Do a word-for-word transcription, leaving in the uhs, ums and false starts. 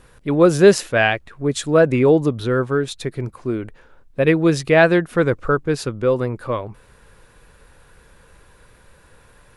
It was this fact which led the old observers to conclude that it was gathered for the purpose of building comb.